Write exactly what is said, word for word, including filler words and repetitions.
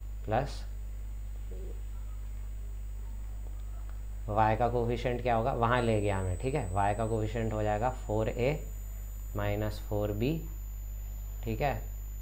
plus y का coefficient क्या होगा, वहाँ ले गया हमें, ठीक है, y का कोफिशिएंट हो जाएगा फोर ए माइनस फोर बी, ठीक है,